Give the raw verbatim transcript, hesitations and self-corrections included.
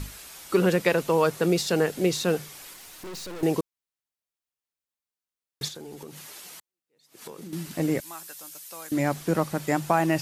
kyllähän se kertoo, että missä ne, missä, missä ne niin kuin, missä niin kuin, eli mahdotonta toimia byrokratian paineesta.